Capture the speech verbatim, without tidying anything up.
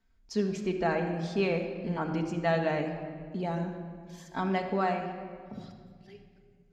So we sit down here and I'm dating that guy. Yeah. I'm like, why?